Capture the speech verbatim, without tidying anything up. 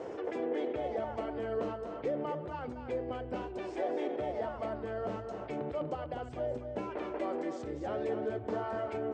Say me day up on the rock. Them a plan, them a talk. Say me day up on the rock. Nobody sweat. But me see a little girl.